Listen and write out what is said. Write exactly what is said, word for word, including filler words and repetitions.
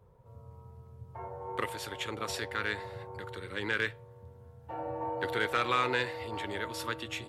Profesore Chandrasekhare, doktore Rainere, doktore Tarláne, inženýre Osvatiči,